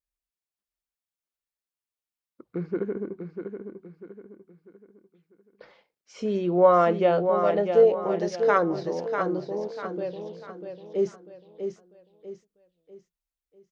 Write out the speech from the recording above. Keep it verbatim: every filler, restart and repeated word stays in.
Sí, igual, ya con ganas de un descanso, ando como súper es, es,